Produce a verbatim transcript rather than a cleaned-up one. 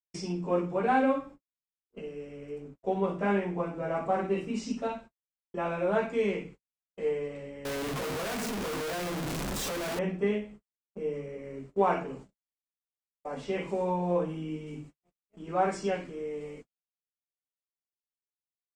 se incorporaron, eh, cómo están en cuanto a la parte física. La verdad que eh, incorporarse incorporaron solamente eh, cuatro. Vallejo y, y Barcia, que